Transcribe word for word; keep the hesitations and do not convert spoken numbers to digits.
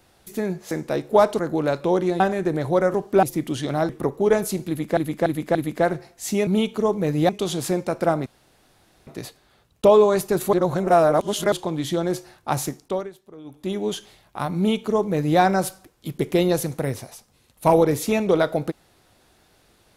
Existen sesenta y cuatro regulatorias y planes de mejora aeroplana institucional procuran simplificar y calificar cien micro mediante sesenta trámites. Todo este esfuerzo generará las condiciones a sectores productivos, a micro, medianas y pequeñas empresas, favoreciendo la competencia